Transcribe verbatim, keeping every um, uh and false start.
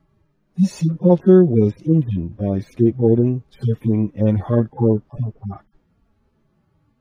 D C culture was engined by skateboarding, surfing, and hardcore punk rock.